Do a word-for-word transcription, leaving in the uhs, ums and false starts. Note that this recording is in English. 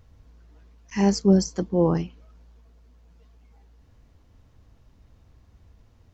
As was the boy.